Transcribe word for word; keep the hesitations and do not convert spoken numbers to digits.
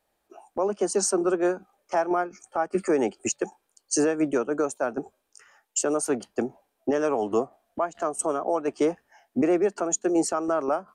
Balıkesir Sındırgı Termal Tatil Köyü'ne gitmiştim. Size videoda gösterdim. İşte nasıl gittim, neler oldu. Baştan sona oradaki birebir tanıştığım insanlarla